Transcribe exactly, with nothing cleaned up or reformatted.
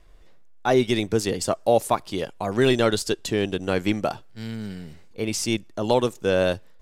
are you getting busier? He's like, oh, fuck yeah. I really noticed it turned in November. Mm. And he said a lot of the